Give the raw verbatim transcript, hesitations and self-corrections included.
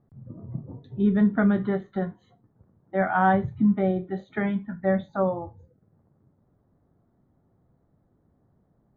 Even from a distance, their eyes conveyed the strength of their souls.